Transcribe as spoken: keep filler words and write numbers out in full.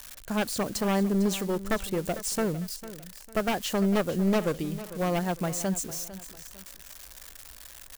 perhaps not till I am the miserable property of that Solmes, but that shall never, never be, while I have my senses.